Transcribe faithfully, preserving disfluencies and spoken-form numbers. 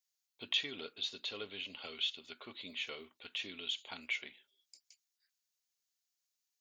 Petula is the television host of the cooking show Petula's Pantry.